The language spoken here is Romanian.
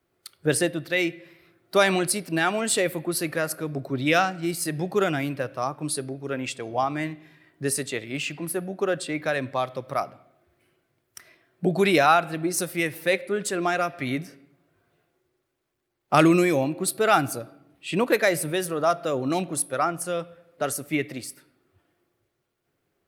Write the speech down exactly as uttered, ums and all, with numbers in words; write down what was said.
Versetul trei, tu ai mulțit neamul și ai făcut să-i crească bucuria, ei se bucură înaintea ta, cum se bucură niște oameni de seceriș și cum se bucură cei care împart o pradă. Bucuria ar trebui să fie efectul cel mai rapid al unui om cu speranță. Și nu cred că ai să vezi vreodată un om cu speranță, dar să fie trist.